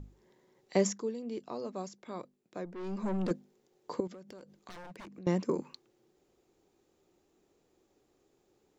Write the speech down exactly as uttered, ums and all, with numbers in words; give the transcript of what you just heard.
As schooling did all of us proud by bringing home the coveted Olympic medal.